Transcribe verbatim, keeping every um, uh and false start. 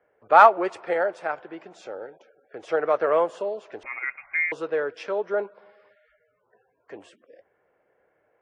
about which parents have to be concerned, concerned about their own souls, concerned about the souls of their children,